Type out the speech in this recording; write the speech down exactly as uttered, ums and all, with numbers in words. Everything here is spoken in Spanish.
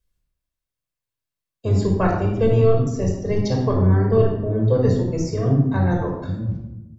En su parte inferior se estrecha formando el punto de sujeción a la roca.